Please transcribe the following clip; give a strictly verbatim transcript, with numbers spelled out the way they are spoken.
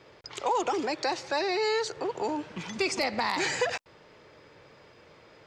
Oh, don't make that face. Uh-uh. Fix that back.